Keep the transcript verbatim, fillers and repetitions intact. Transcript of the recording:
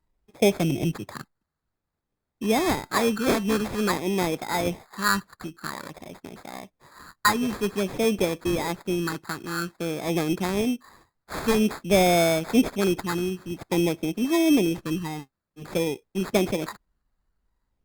pick an empty top. Yeah, I agree. I've noticed in my inmate, I have to prioritize my day. I used to get so guilty asking my partner for alone time. Since the, since twenty twenty, he's been working from home and he's been home. So, instead of